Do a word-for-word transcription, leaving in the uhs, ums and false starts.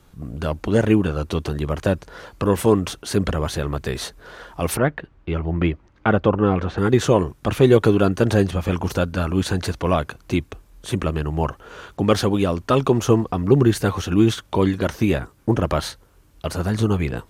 de poder riure de tot en llibertat, però al fons sempre va ser el mateix, el frac i el bombí. Ara torna als escenaris sol per fer allò que durant tants anys va fer al costat de Luis Sánchez Polac, tip, simplement humor. Conversa avui al Tal Com Som amb l'humorista José Luis Coll García, un repàs als detalls d'una vida.